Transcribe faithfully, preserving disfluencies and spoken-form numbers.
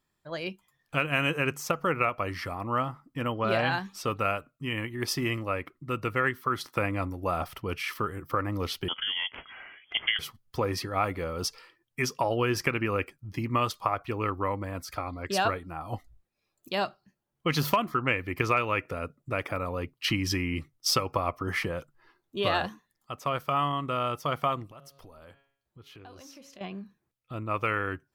really. And, and, it, and it's separated out by genre in a way, yeah. so that you know you're seeing like the, the very first thing on the left, which for for an English speaker place your eye goes, is always going to be like the most popular romance comics yep. right now. Yep. Which is fun for me because I like that that kind of like cheesy soap opera shit. Yeah. But that's how I found. Uh, that's how I found Let's Play, which is oh interesting. Another